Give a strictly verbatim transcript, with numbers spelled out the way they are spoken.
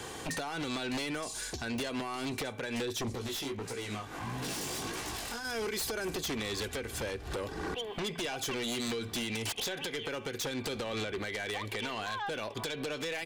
ma almeno andiamo anche a prenderci un po' di cibo prima. Ah, è un ristorante cinese, perfetto. Mi piacciono gli involtini. Certo che però per cento dollari magari anche no, eh, però potrebbero avere